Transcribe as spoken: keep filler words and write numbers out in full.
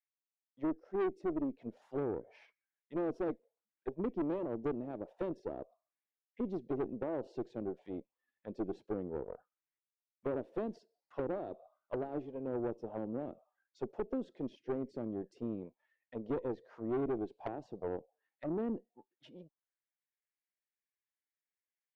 your creativity can flourish. You know, it's like if Mickey Mantle didn't have a fence up, he'd just be hitting balls six hundred feet into the spring roller. But a fence put up allows you to know what's a home run. So put those constraints on your team and get as creative as possible. And then